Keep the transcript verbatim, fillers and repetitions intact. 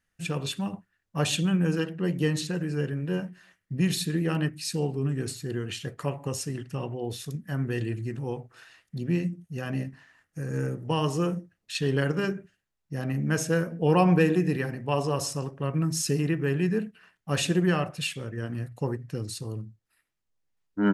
çalışma aşının özellikle gençler üzerinde bir sürü yan etkisi olduğunu gösteriyor. İşte kalp kası iltihabı olsun, en belirgin o gibi. Yani e, bazı şeylerde yani mesela oran bellidir. Yani bazı hastalıklarının seyri bellidir. Aşırı bir artış var yani Covid'den sonra. Hı